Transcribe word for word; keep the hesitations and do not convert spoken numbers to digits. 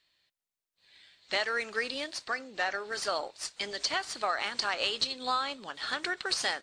Better ingredients bring better results. In the tests of our anti-aging line, one hundred percent